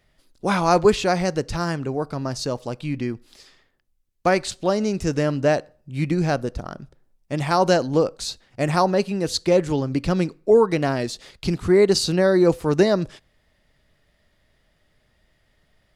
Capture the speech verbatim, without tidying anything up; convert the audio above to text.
Wow, I wish I had the time to work on myself like you do. By explaining to them that you do have the time and how that looks and how making a schedule and becoming organized can create a scenario for them